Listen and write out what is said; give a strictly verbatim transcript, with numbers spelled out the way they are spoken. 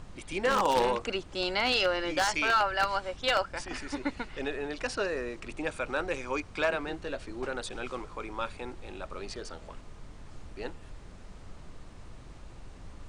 ¿Cristina o...? Cristina y bueno, y ya sí. Después hablamos de Gioja. Sí, sí, sí. En el, en el caso de Cristina Fernández es hoy claramente la figura nacional con mejor imagen en la provincia de San Juan. ¿Bien?